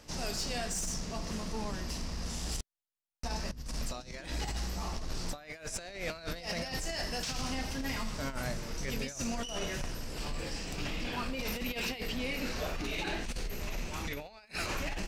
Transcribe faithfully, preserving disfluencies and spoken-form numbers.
Close, yes. Welcome aboard. Stop it. That's all you got. That's all you got to say. You don't have anything. Yeah, that's it. That's all I have for now. All right. Good Give deal. me some more later. You want me to videotape you? If you want. Yeah.